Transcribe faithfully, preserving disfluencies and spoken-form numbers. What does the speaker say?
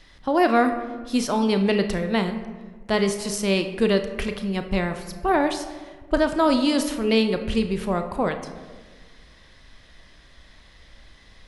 However, he's only a military man, that is to say, good at clicking a pair of spurs, but of no use for laying a plea before a court.